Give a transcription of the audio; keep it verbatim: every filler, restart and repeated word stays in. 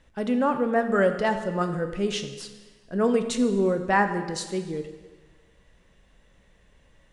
I do not remember a death among her patients, and only two who were badly disfigured.